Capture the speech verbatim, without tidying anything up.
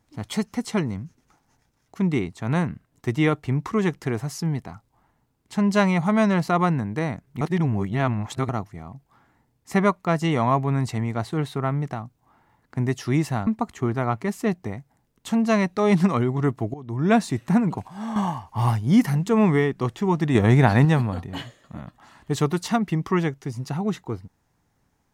자, 최태철님. 쿤디, 저는 드디어 빔 프로젝트를 샀습니다. 천장에 화면을 쏴봤는데 어디로 뭐이냐고 하더라고요. 새벽까지 영화 보는 재미가 쏠쏠합니다. 근데 주의사항, 깜빡 졸다가 깼을 때 천장에 떠있는 얼굴을 보고 놀랄 수 있다는 거. 아, 이 단점은 왜 너튜버들이 얘기를 안 했냔 말이에요. 근데 저도 참 빔 프로젝트 진짜 하고 싶거든요.